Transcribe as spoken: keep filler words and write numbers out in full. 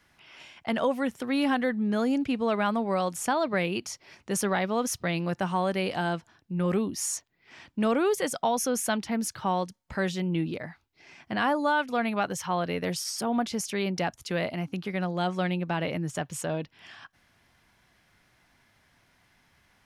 And over three hundred million people around the world celebrate this arrival of spring with the holiday of Nowruz. Nowruz is also sometimes called Persian New Year. And I loved learning about this holiday. There's so much history and depth to it, and I think you're going to love learning about it in this episode.